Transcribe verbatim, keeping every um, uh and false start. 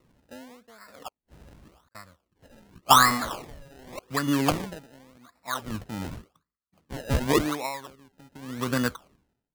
Um, when you landed in Argentina, were you already thinking within a